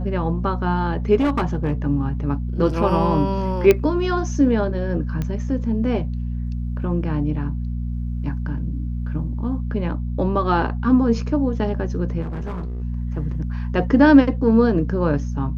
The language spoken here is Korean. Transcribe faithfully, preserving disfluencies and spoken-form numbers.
그냥 엄마가 데려가서 그랬던 것 같아. 막 음, 너처럼 어, 그게 꿈이었으면은 가서 했을 텐데 그런 게 아니라 약간 그런 거 그냥 엄마가 한번 시켜보자 해가지고 데려가서 잘 못했어. 나 그 다음에 꿈은 그거였어.